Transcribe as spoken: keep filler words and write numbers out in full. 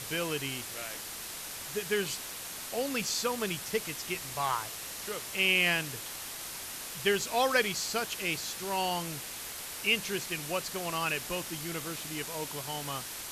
ability. Right. Th- there's only so many tickets getting by. True. And there's already such a strong interest in what's going on at both the University of Oklahoma